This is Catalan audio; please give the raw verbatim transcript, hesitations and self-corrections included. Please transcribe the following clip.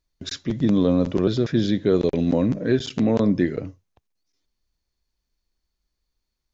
expliquin la naturalesa física del món és molt antiga.